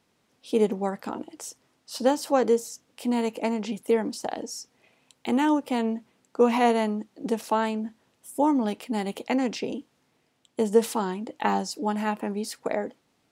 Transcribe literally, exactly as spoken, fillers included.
he did work on it. So that's what this kinetic energy theorem says. And now we can go ahead and define formally kinetic energy is defined as one half mv squared